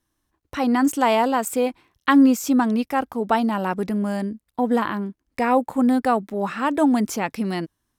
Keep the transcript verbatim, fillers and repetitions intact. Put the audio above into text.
Finance लायालासे आंनि सिमांनि कारखौ बायना लाबोदोंमोन, अब्ला आं गावखौनो गाव बहा दं मोनथियाखैमोन।